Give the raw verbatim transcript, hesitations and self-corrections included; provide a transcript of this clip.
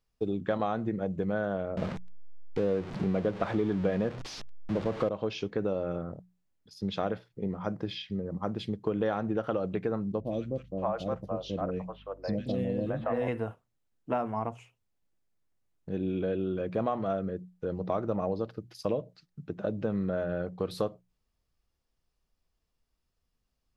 الجامعة عندي مقدماه في مجال تحليل البيانات. بفكر اخشه كده، بس مش عارف إيه، محدش محدش من الكلية عندي دخلوا قبل كده من دفعة أكبر، فمش عارف أخش ولا إيه. سمعت عن الموضوع ده؟ ده ايه ده؟ لا ما اعرفش. ال- الجامعة م- مت- متعاقدة مع وزارة الاتصالات، بتقدم آه، كورسات